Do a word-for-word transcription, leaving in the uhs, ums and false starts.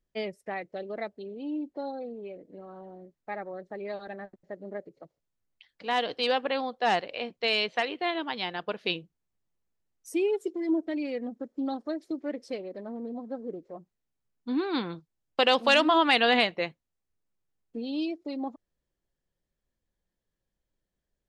Exacto, algo rapidito y eh, no, para poder salir ahora en hacer un ratito. Claro, te iba a preguntar, este, saliste de la mañana, por fin. Sí, sí pudimos salir, nos fue, nos fue súper chévere, nos unimos dos grupos. Ujú. Pero fueron más Ujú. o menos de gente. Sí, fuimos